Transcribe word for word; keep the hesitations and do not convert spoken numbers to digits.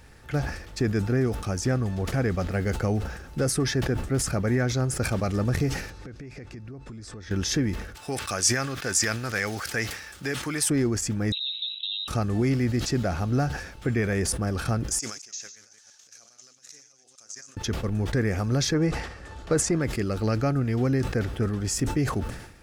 چې د دریو قاضیانو موټر بدرګه کو. د اسوسییټډ پریس خبري اژانس خبر لمخې په پیښه کې دوه پولیس وژل شوي خو قاضیانو ته زیان نه دی اوښتی. د پولیسو یو سیمه خان ویلي دی چې د حمله په ډیره اسماعیل خان سیمه کې شوې ده. خبر لمخې هغو قاضیانو چې پر موټر حمله شوې په سیمه کې لغلاګانو نیولې تر تروریستي پیښو